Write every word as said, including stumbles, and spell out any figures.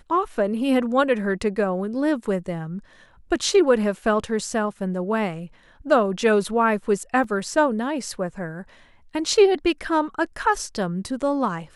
Often he had wanted her to go and live with them, but she would have felt herself in the way, though Joe's wife was ever so nice with her, and she had become accustomed to the life.